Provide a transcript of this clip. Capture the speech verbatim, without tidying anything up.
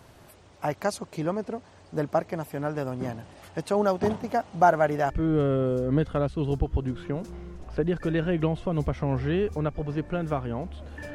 a escasos kilómetros del Parque Nacional de Doñana. Esto es una auténtica barbaridad. On peut euh, mettre à la sauce reproduction, c'est-à-dire que les règles en soi n'ont pas changé, on a proposé plein de variantes.